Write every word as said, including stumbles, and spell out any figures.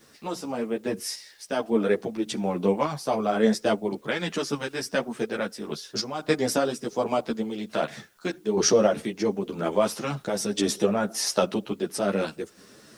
Nu o să mai vedeți steagul Republicii Moldova sau la aren steagul Ucrainei, ci o să vedeți steagul Federației Ruse. Jumătate din sală este formată de militari. Cât de ușor ar fi jobul dumneavoastră ca să gestionați statutul de țară de